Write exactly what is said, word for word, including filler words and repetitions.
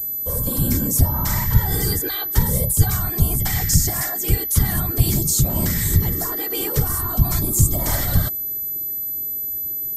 Things are, I lose my bullets on these eggshells. You tell me to tread, I'd rather be wild one instead.